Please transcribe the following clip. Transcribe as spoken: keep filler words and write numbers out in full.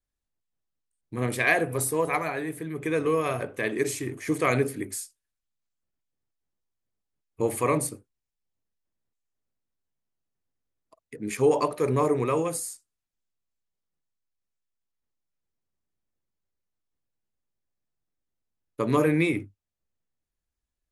ما انا مش عارف، بس هو اتعمل عليه فيلم كده اللي هو بتاع القرش، شفته على نتفليكس. هو في فرنسا. مش هو اكتر نهر ملوث؟ طب نهر النيل.